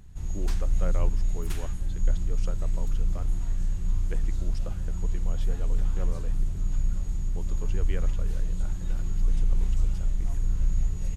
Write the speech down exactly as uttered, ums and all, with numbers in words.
kuusta tai rauduskoivua sekä jossain tapauksessa jotain lehtikuusta ja kotimaisia jaloja, jaloja lehtipuita. Mutta tosiaan vieraslajeja ei enää, enää nyt metsätalousmetsään pitää.